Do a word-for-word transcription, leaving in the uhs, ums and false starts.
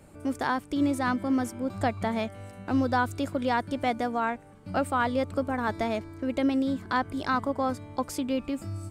मुफ्ताफती निज़ाम को मजबूत करता है और मुदाफ़ती खुलियात की पैदावार और फ़ालियत को बढ़ाता है। विटामिन ई आपकी आँखों को ऑक्सीडेटिव